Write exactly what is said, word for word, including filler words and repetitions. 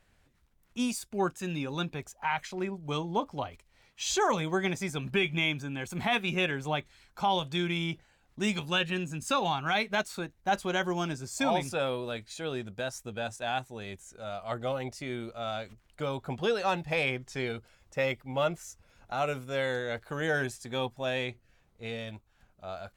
esports in the Olympics actually will look like. Surely we're going to see some big names in there, some heavy hitters like Call of Duty, League of Legends, and so on, right? That's what that's what everyone is assuming. Also, like, surely the best the best athletes uh, are going to uh, go completely unpaid to take months out of their uh, careers to go play in uh,